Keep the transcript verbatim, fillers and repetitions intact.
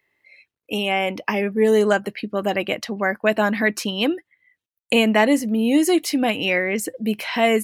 And I really love the people that I get to work with on her team. And that is music to my ears because